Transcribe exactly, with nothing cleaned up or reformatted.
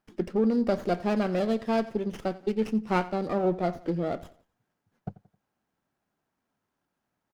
betonen, dass Lateinamerika zu den strategischen Partnern Europas gehört.